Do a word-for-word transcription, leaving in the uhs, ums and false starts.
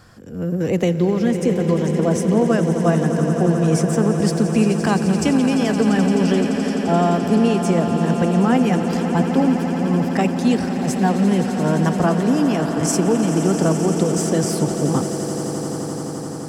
этой должности. Эта должность для вас новая, буквально там полмесяца вы приступили. Как? Но тем не менее, я думаю, вы уже э, имеете понимание о том, в каких основных направлениях сегодня ведет работу СЭС Сухума.